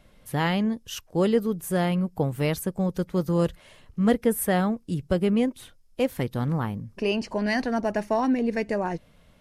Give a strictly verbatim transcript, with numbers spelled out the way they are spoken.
Design, escolha do desenho, conversa com o tatuador, marcação e pagamento é feito online. O cliente, quando entra na plataforma, ele vai ter lá